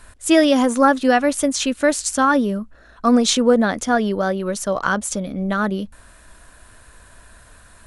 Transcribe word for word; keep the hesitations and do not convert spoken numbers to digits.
Celia has loved you ever since she first saw you, only she would not tell you while you were so obstinate and naughty.